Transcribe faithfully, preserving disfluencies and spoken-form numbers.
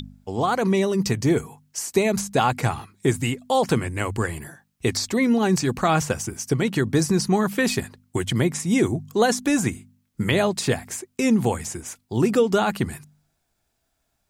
A lot of mailing to do. Stamps dot com is the ultimate no-brainer. It streamlines your processes to make your business more efficient, which makes you less busy. Mail checks, invoices, legal documents.